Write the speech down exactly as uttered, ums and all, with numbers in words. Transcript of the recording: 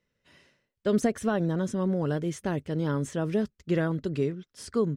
De sex vagnarna som var målade i starka nyanser av rött, grönt och gult, skum,